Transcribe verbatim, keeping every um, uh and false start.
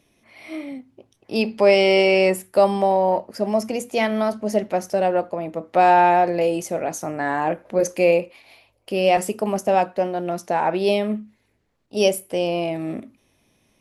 Y pues como somos cristianos, pues el pastor habló con mi papá, le hizo razonar, pues que, que así como estaba actuando no estaba bien. Y este,